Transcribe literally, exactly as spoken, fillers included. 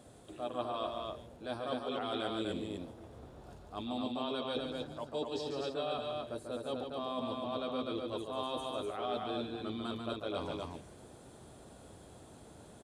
قررها له رب العالمين. أما مطالبة حقوق الشهداء فستبقى مطالبة بالقصاص العادل ممن قتلهم.